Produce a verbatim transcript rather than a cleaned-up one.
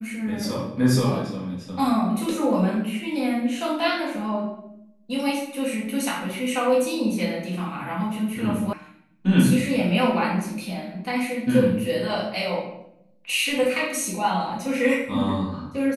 是，没错，没错，没呃，错，没错。嗯，就是我们去年圣诞的时候，因为就是就想着去稍微近一些的地方嘛，然后就去了佛。嗯其嗯实也没有玩几天，但是就嗯觉得，哎呦，吃的太不习惯了，就是 嗯。就是